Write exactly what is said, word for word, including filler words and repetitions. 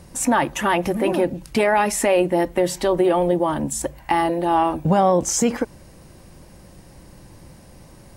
Last night, trying to think, really? it, dare I say that they're still the only ones. And uh, well, secret.